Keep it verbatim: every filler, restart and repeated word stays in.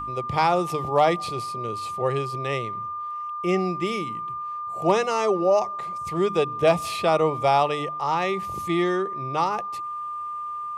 in the paths of righteousness for his name. Indeed, when I walk through the death shadow valley, I fear not